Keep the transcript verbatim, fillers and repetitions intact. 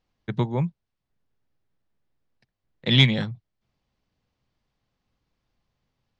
de poco, en línea.